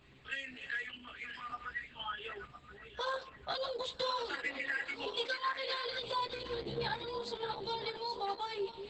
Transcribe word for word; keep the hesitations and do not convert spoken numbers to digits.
Ha? Anong gusto? Hindi ka nakilala ni daddy. Hindi niya anong gusto ng ugali mo, babay.